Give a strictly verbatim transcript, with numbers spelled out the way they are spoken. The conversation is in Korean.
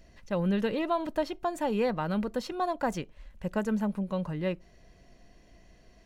자, 오늘도 일 번부터 십 번 사이에 만 원부터 십만 원까지 백화점 상품권 걸려있고